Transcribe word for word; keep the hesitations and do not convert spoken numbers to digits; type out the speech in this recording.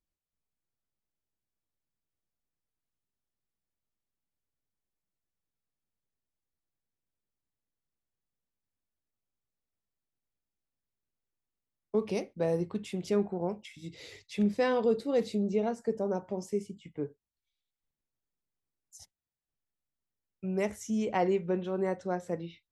Ok, bah écoute, tu me tiens au courant. Tu, tu me fais un retour et tu me diras ce que tu en as pensé si tu peux. Merci, allez, bonne journée à toi, salut.